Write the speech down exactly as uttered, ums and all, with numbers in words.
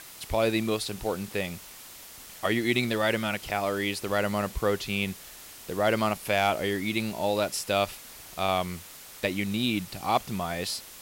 It's probably the most important thing. Are you eating the right amount of calories, the right amount of protein, the right amount of fat? Are you eating all that stuff um, that you need to optimize